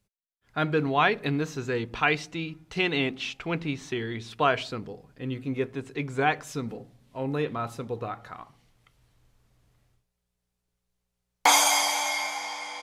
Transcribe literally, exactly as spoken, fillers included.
I'm Ben White, and this is a Paiste ten inch twenty series splash cymbal, and you can get this exact cymbal only at my cymbal dot com.